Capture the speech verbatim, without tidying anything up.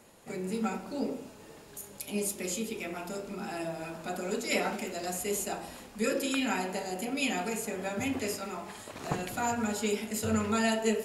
Coenzima Q in specifiche patologie anche della stessa biotina e della tiamina. Questi ovviamente sono eh, farmaci, sono malattie